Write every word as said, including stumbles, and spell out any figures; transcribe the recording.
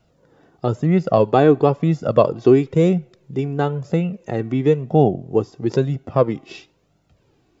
a series of biographies about Zoe Tay Lim Nang Seng and Vivien Goh was recently published